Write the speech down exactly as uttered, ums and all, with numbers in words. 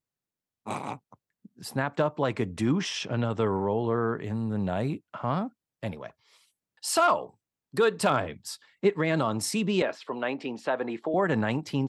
Snapped up like a douche, another roller in the night, huh? Anyway, so Good Times. It ran on C B S from nineteen seventy-four to nineteen